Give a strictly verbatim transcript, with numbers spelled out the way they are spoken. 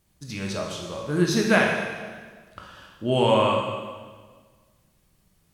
十几个小时吧。但是现在我